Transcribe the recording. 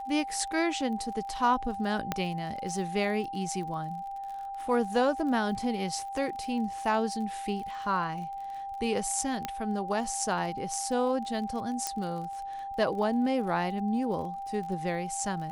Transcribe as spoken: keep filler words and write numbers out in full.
The excursion to the top of Mount Dana is a very easy one, for though the mountain is thirteen thousand feet high, the ascent from the west side is so gentle and smooth that one may ride a mule to the very summit.